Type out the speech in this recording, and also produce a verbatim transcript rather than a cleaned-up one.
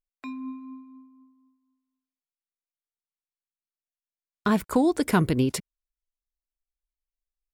I've called the company to